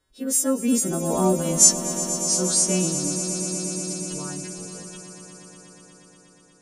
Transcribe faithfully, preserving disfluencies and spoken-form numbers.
He was so reasonable always, so sane.